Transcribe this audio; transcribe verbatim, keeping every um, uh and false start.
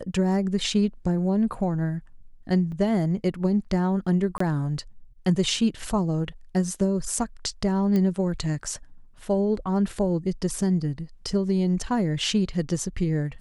dragged the sheet by one corner, and then it went down underground, and the sheet followed, as though sucked down in a vortex. Fold on fold it descended, till the entire sheet had disappeared.